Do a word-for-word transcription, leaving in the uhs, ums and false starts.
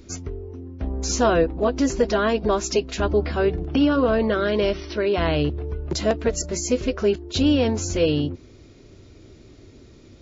So, what does the diagnostic trouble code B zero zero nine F three A interpret specifically, G M C?